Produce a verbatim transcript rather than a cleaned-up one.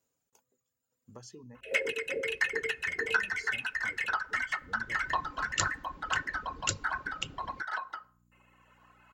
Va ser un èxit el reconeixement del públic.